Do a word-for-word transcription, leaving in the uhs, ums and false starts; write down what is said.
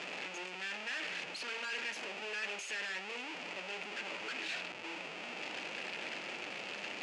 Son marcas populares Sara Lee o Betty Crocker.